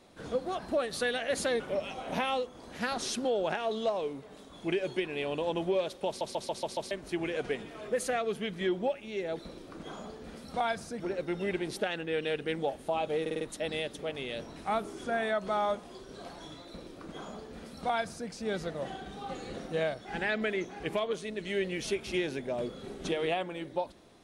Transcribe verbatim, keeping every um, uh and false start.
At what point, say, like, let's say, how how small, how low would it have been on, on the worst possible empty would it have been? Let's say I was with you, what year? Five, six. Would it have been, we would have been standing there and there would have been what, five here, ten here, twenty here? I'd say about five, six years ago. Yeah. And how many, if I was interviewing you six years ago, Jerry, how many boxes